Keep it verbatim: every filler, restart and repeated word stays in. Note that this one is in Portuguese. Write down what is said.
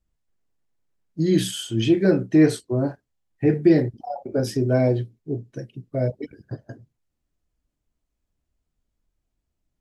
Isso, gigantesco, né? Rebentado com a cidade. Puta que pariu.